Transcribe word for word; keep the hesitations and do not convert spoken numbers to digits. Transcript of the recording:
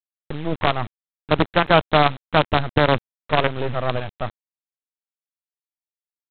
mukana. Mä tykkään käyttää, käyttää ihan perus kaliumlisäravinnetta